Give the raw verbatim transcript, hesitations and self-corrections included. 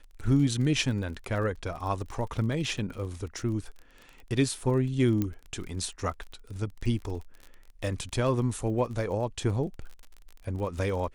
whose mission and character are the proclamation of the truth, it is for you to instruct the people, and to tell them for what they ought to hope, and what they ought